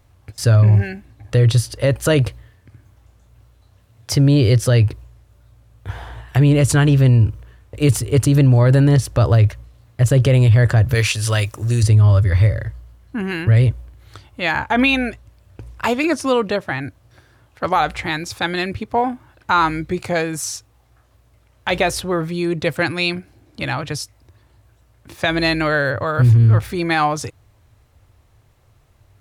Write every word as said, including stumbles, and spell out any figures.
So mm-hmm. they're just, it's like, to me, it's like, I mean, it's not even, it's it's even more than this, but like, it's like getting a haircut versus like losing all of your hair, mm-hmm. right? Yeah, I mean, I think it's a little different for a lot of trans feminine people um, because I guess we're viewed differently, you know, just feminine or or, mm-hmm. or females.